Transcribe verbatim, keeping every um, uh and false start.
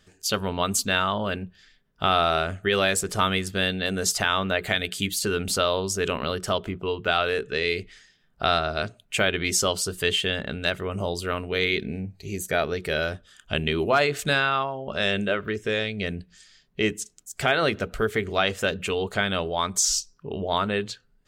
several months now, and uh, realize that Tommy's been in this town that kind of keeps to themselves. They don't really tell people about it. They uh, try to be self-sufficient, and everyone holds their own weight. And he's got like a, a new wife now and everything. And it's kind of like the perfect life that Joel kind of wants wanted.